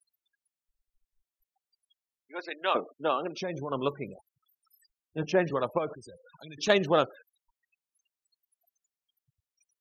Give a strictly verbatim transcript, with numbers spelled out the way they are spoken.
You're going to say, no, no, I'm going to change what I'm looking at. I'm going to change what I focus on. I'm going to change what I'm...